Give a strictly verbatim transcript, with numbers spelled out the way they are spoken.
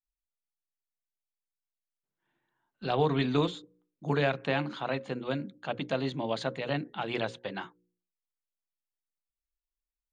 Laburbilduz, gure artean jarraitzen duen kapitalismo basatiaren adierazpena.